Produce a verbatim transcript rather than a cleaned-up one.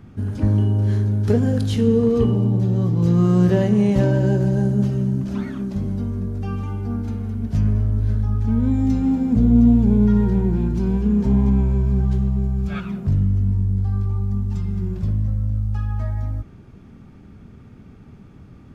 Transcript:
Percaya